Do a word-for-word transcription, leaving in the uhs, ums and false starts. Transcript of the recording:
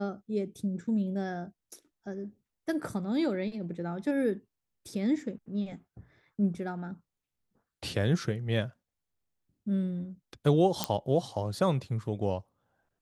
也挺出名的，呃，但可能有人也不知道，就是甜水面，你知道吗？甜水面，嗯，哎，我好，我好像听说过，